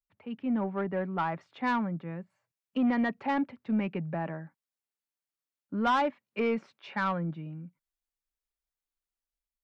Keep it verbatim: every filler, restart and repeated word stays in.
taking over their life's challenges in an attempt to make it better. Life is challenging.